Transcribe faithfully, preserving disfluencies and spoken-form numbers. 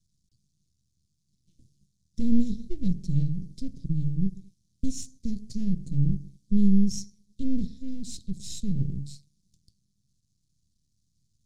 Tanahurata toponym Iztacalco means in the House of Swords.